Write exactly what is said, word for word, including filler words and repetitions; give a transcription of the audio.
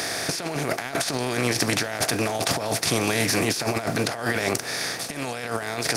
someone who absolutely needs to be drafted in all twelve team leagues, and he's someone I've been targeting in the later rounds because